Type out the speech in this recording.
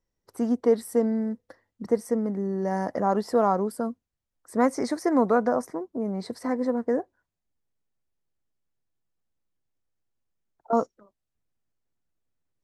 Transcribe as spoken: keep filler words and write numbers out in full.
بتيجي ترسم، بترسم ال- العروس والعروسة. سمعتي شفتي الموضوع ده اصلا؟ يعني شفتي حاجة شبه كده؟ اه.